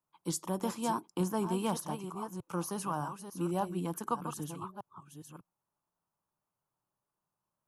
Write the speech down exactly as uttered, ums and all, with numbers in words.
Estrategia ez da ideia estatikoa, prozesua da, bideak bilatzeko prozesua.